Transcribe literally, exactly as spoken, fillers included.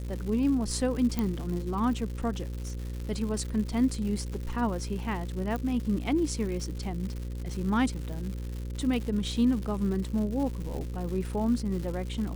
that William was so intent on his larger projects that he was content to use the powers he had without making any serious attempt, as he might have done, to make the machine of government more workable by reforms in the direction of